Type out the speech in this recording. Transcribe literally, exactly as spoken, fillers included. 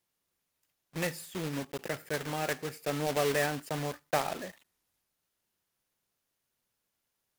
Nessuno potrà fermare questa nuova alleanza mortale.